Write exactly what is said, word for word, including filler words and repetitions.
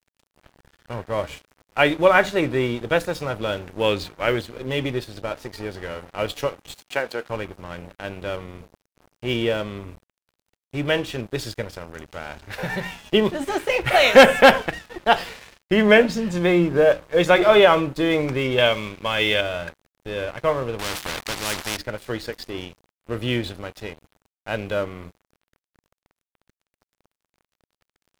Oh gosh. I, well, actually, the, the best lesson I've learned was, I was, maybe this was about six years ago, I was tr- chatting to a colleague of mine, and um, he um, he mentioned, this is going to sound really bad. he, this is a safe place. He mentioned to me that, it's like, oh yeah, I'm doing the, um, my, uh, the, I can't remember the word for it, but like these kind of three sixty reviews of my team. And um,